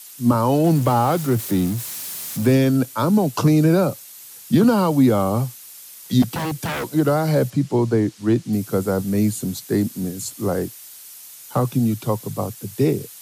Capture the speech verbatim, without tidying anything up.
my own biography, then I'm going to clean it up. You know how we are. You can't talk. You know, I had people, they written me because I've made some statements like, how can you talk about the dead?